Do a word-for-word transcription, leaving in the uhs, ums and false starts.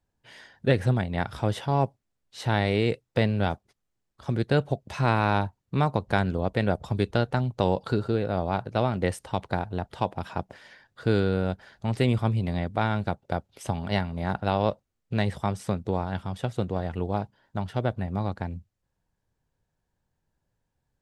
เด็กสมัยเนี้ยเขาชอบใช้เป็นแบบคอมพิวเตอร์พกพามากกว่ากันหรือว่าเป็นแบบคอมพิวเตอร์ตั้งโต๊ะคือคือแบบว่าระหว่างเดสก์ท็อปกับแล็ปท็อปอะครับคือน้องเจมีความเห็นยังไงบ้างกับแบบสองอย่างเนี้ยแล้วในความส่วนตัวในความชอบส่วนตัวอยากรู้ว่าน้องชอบแบบไหนมากกว่ากัน